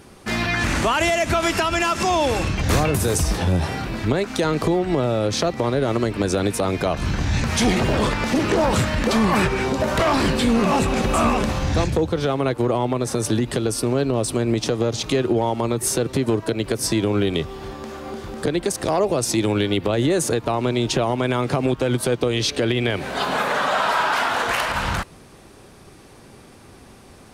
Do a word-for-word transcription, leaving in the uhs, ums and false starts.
Բարի երեկո վիտամինակում։ Բարև ձեզ։ Մենք կյանքում շատ բաներ անում ենք մեզանից անկախ։ Կամ փոքր ժամանակ, որ ամանը սենց լիքը լցնում են ու ասում են միջև վերջ կեր ու ամանը սրբի, որ կնիկըց սիրուն լինի։ Կնիկս կարող է սիրուն լինի, բա ես այդ ամեն ինչը ամեն անգամ ուտելուց հետո ինչ կլինեմ։